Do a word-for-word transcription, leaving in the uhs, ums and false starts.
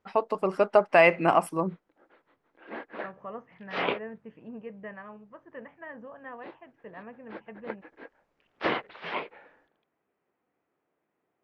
نحطه في الخطة بتاعتنا اصلا. طب خلاص احنا كده متفقين جدا، انا مبسوطه ان احنا ذوقنا واحد في الاماكن اللي بنحب